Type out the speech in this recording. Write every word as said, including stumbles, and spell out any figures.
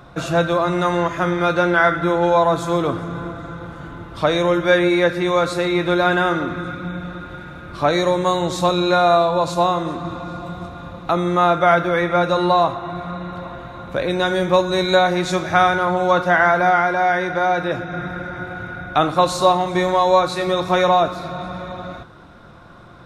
أشهد أن محمدًا عبده ورسوله خير البرية وسيد الأنام، خير من صلى وصام. أما بعد، عباد الله، فإن من فضل الله سبحانه وتعالى على عباده أن خصهم بمواسم الخيرات